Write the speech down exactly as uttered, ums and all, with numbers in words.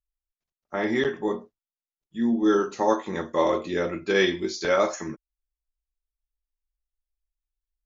I heard what you were talking about the other day with the alchemist.